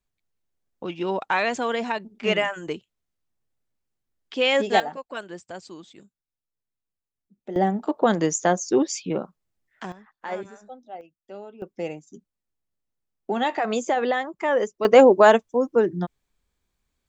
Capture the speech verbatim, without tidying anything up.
O yo, haga esa oreja Mm, grande. ¿Qué es dígala. blanco cuando está sucio? Blanco cuando está sucio. A veces es Ajá. contradictorio, pero sí. Una camisa blanca después de jugar fútbol, no.